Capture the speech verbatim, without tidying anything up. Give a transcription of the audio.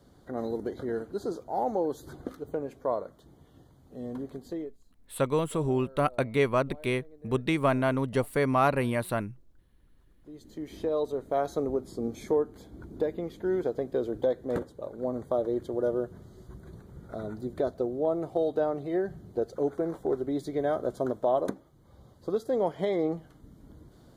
On a little bit here. This is almost the finished product, and you can see it's. ਸਗੋਂ ਸਹੂਲਤਾਂ ਅੱਗੇ ਵੱਧ ਕੇ ਬੁੱਧੀਵਾਨਾਂ ਨੂੰ ਜੱਫੇ ਮਾਰ ਰਹੀਆਂ ਸਨ. These two shells are fastened with some short decking screws. I think those are deck mates, about one and five eighths or whatever. Um, you've got the one hole down here that's open for the bees to get out. That's on the bottom. So this thing will hang